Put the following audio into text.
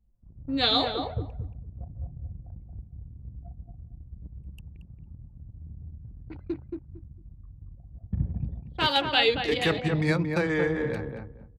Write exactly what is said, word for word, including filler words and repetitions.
No. No. Fala, pai, o que é? Que é pimenta é...